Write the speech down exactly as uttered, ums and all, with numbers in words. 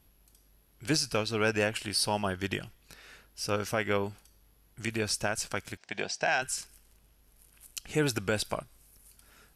visitors already actually saw my video. So if I go video stats, if I click video stats, here's the best part.